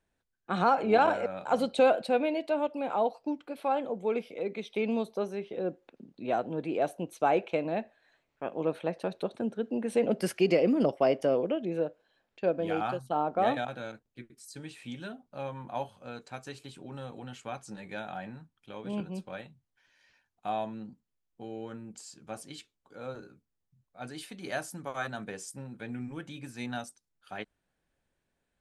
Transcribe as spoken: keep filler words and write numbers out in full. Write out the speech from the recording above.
Aha, ja, äh, Oder also Ter Terminator hat mir auch gut gefallen, obwohl ich äh, gestehen muss, dass ich äh, ja nur die ersten zwei kenne. Oder vielleicht habe ich doch den dritten gesehen. Und das geht ja immer noch weiter, oder? Diese ja, ja, Terminator-Saga. ja, da gibt es ziemlich viele. Ähm, auch äh, tatsächlich ohne, ohne Schwarzenegger einen, glaube ich, oder Mhm. zwei. Ähm, und was ich, äh, also ich finde die ersten beiden am besten. Wenn du nur die gesehen hast, reicht.